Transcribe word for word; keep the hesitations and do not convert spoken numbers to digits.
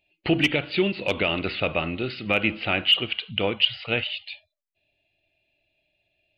Publikationsorgan des Verbandes war die Zeitschrift Deutsches Recht.